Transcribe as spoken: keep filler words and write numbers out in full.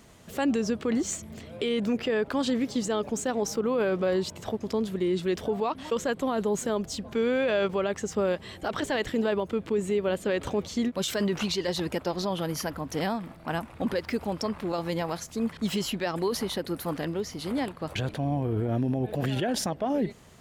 fan de The Police et donc euh, quand j'ai vu qu'il faisait un concert en solo, euh, bah, j'étais trop contente, je voulais, je voulais trop voir. On s'attend à danser un petit peu, euh, voilà, que ça soit... Après ça va être une vibe un peu posée, voilà, ça va être tranquille. Moi je suis fan depuis que j'ai l'âge de quatorze ans, j'en ai cinquante et un, voilà. On peut être que content de pouvoir venir voir Sting. Il fait super beau, c'est Château de Fontainebleau, c'est génial quoi. J'attends euh, un moment convivial, sympa. Et...